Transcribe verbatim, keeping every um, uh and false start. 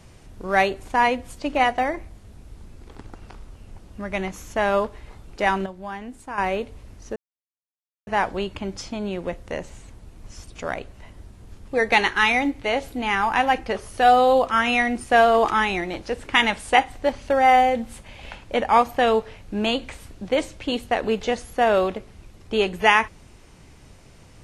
right sides together. We're going to sew down the one side so that we continue with this stripe. We're going to iron this now. I like to sew, iron, sew, iron. It just kind of sets the threads. It also makes this piece that we just sewed the exact